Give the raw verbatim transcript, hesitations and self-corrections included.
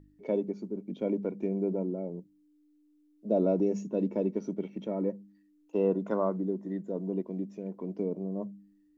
cariche superficiali partendo dalla, dalla densità di carica superficiale che è ricavabile utilizzando le condizioni del contorno, no?